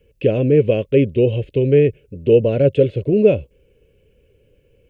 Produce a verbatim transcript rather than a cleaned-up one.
کیا میں واقعی دو ہفتوں میں دوبارہ چل سکوں گا؟